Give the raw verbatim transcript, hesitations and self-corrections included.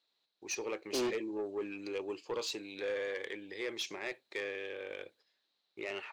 وشغلك مش م. حلو، وال والفرص ال اللي هي مش معاك يعني